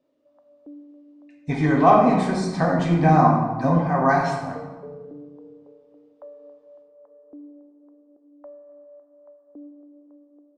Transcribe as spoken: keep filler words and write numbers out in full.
If your love interest turns you down, don't harass them.